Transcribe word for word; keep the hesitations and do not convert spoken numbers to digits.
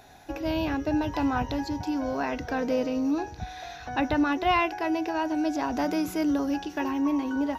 देख रहे हैं यहाँ पे मैं टमाटर जो थी वो ऐड कर दे रही हूँ। और टमाटर ऐड करने के बाद हमें ज़्यादा देर से लोहे की कढ़ाई में नहीं रख